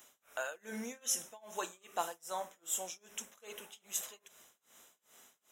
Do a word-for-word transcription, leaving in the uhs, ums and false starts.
Euh, le mieux, c'est de ne pas envoyer, par exemple, son jeu tout prêt, tout illustré, tout